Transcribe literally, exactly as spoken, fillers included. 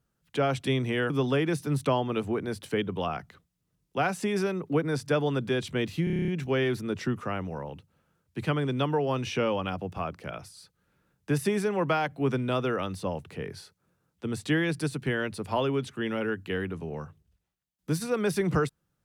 Josh Dean here, the latest installment of Witnessed Fade to Black. Last season, Witnessed Devil in the Ditch made huge waves in the true crime world, becoming the number one show on Apple Podcasts. This season, we're back with another unsolved case, the mysterious disappearance of Hollywood screenwriter Gary DeVore. This is a missing person